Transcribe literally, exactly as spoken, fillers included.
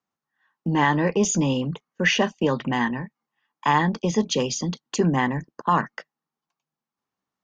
Manor is named for Sheffield Manor and is adjacent to Manor Park.